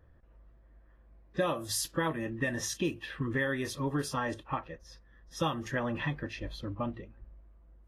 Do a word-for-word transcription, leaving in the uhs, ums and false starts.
Doves sprouted, then escaped from various oversized pockets, some trailing handkerchiefs or bunting.